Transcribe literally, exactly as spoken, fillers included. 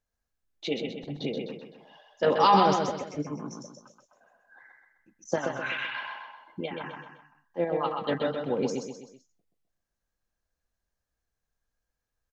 June, June. So almost six months. So yeah, they're a lot. They're both boys.